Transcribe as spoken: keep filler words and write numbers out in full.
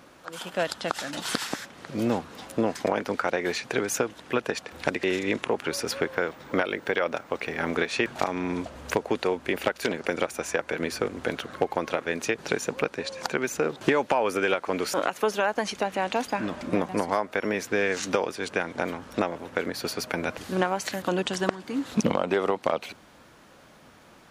Verificări, ce credeți? Nu, nu. În momentul în care ai greșit, trebuie să plătești. Adică e impropriu să spui că mi-aleg perioada. Ok, am greșit, am făcut o infracțiune, că pentru asta se ia permisul, pentru o contravenție, trebuie să plătești. Trebuie să iei o pauză de la condus. Ați fost vreodată în situația aceasta? Nu, nu, nu. Am permis de douăzeci de ani, dar nu, n-am avut permisul suspendat. Dumneavoastră conduceți de mult timp? Numai de vreo patru.